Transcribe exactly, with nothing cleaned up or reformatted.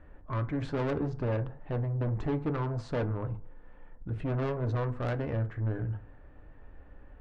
Aunt Ursula is dead, having been taken on suddenly. The funeral is on Friday afternoon.